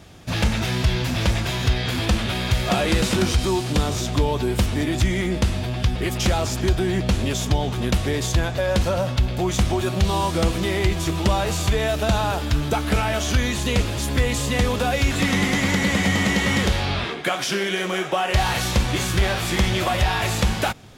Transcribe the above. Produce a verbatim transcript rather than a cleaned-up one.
А если ждут нас годы впереди, и в час беды не смолкнет песня эта, пусть будет много в ней тепла и света, до края жизни с песнею дойди. Как жили мы, борясь, и смерти не боясь,